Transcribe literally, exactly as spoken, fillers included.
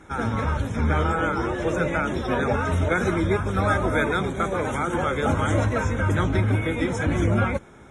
Está lá aposentado, entendeu? O Garde Milico não é governando, está provado uma vez mais que não tem competência nenhuma.